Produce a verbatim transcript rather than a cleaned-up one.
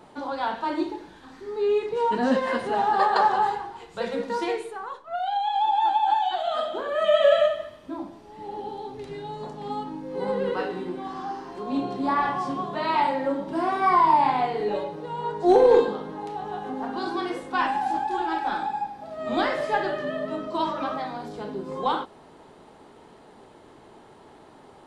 Regarde, panique. Mi piaceva. Bah, je vais pousser. Ça. Non. Oh, bambino. Mi piace, bello, bello. Ouvre. T'as besoin d'espace, surtout le matin. Moins tu as de, de corps le matin, moins tu as de voix.